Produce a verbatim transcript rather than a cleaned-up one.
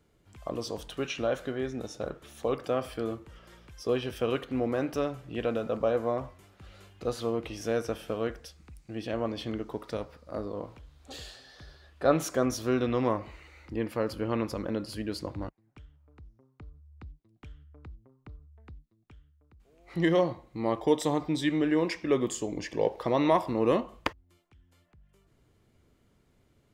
Alles auf Twitch live gewesen, deshalb folgt da für solche verrückten Momente. Jeder, der dabei war, das war wirklich sehr, sehr verrückt, wie ich einfach nicht hingeguckt habe. Also ganz, ganz wilde Nummer. Jedenfalls, wir hören uns am Ende des Videos nochmal. Ja, mal kurzerhand einen sieben Millionen Spieler gezogen. Ich glaube, kann man machen, oder?